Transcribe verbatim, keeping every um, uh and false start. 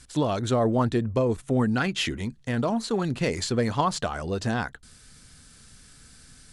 Slugs are wanted both for night shooting and also in case of a hostile attack.